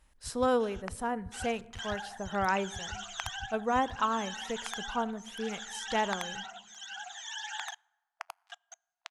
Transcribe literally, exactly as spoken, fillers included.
Slowly the sun sank towards the horizon, a red eye fixed upon the phoenix steadily.